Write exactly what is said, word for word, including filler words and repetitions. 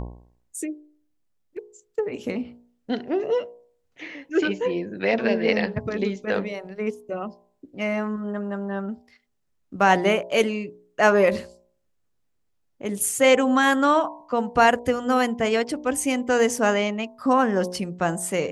Sí, te dije. Sí, sí, es Muy bien, verdadera. me fue súper Listo. bien, listo. Em, nam, nam, nam. Vale, el, a ver, el ser humano comparte un noventa y ocho por ciento de su A D N con los chimpancés.